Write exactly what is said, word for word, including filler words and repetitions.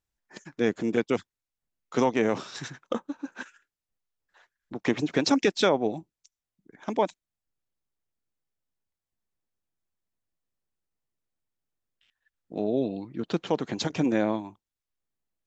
네, 근데 좀 그러게요. 뭐 괜- 괜찮겠죠, 뭐. 한번 오, 요트 투어도 괜찮겠네요.